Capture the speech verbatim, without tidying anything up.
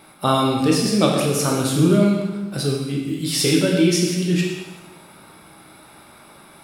Ähm, das ist immer ein bisschen ein Sammelsurium. Also ich selber lese viele